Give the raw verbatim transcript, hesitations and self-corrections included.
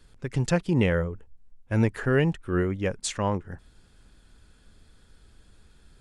The Kentucky narrowed, and the current grew yet stronger.